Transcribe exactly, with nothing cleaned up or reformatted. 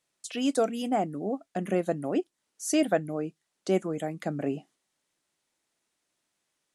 Stryd o'r un enw yn Nhrefynwy, Sir Fynwy, De Ddwyrain Cymru.